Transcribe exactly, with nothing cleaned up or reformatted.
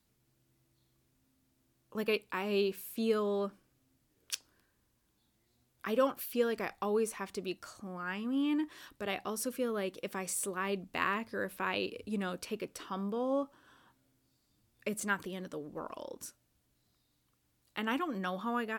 like I, I feel, I don't feel like I always have to be climbing, but I also feel like if I slide back or if I, you know, take a tumble, it's not the end of the world. And I don't know how I got